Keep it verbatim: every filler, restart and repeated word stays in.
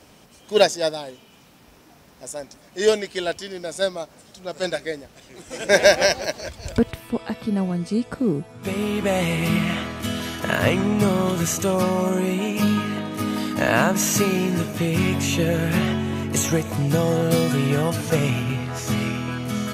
Kura si adhai. Asante. Hiyo ni Kilatini nasema tunapenda Kenya. But for Akina Wanjiku, baby, I know the story. I've seen the picture. It's written all over your face.